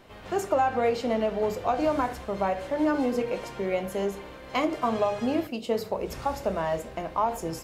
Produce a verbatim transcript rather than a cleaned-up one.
This collaboration enables Audiomack to provide premium music experiences and unlock new features for its customers and artists